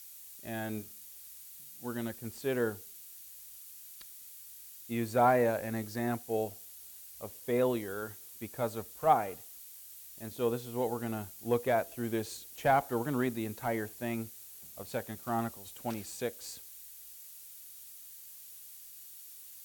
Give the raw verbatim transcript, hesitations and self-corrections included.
And we're going to consider Uzziah an example of failure because of pride. And so this is what we're going to look at through this chapter. We're going to read the entire thing of Second Chronicles twenty-six.